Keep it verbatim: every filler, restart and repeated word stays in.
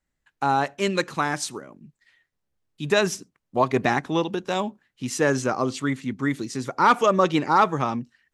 uh, in the classroom. He does walk it back a little bit, though. He says, uh, I'll just read for you briefly. He says, Avraham Magen Avraham,